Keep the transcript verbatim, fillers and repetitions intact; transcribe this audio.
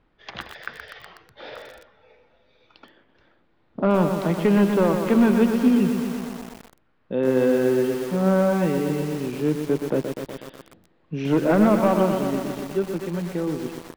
Ah, Akhenator, que me veut-il? Euh... Ah, et je peux pas... Je... Ah non, pardon, j'ai deux Pokémon K O.